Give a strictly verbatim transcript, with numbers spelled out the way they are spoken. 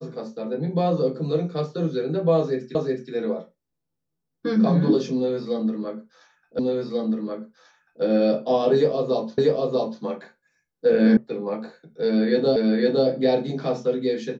kaslar demeyeyim, bazı akımların kaslar üzerinde bazı, etki, bazı etkileri var. Hı hı. Kan dolaşımını hızlandırmak, hızlandırmak, e, ağrıyı azalt, azaltmak, e, arttırmak e, ya da e, ya da gergin kasları gevşetmek.